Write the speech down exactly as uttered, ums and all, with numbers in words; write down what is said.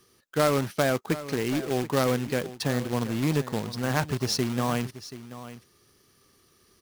grow and fail quickly, or grow and get turn into one of the unicorns, and they're happy to see nine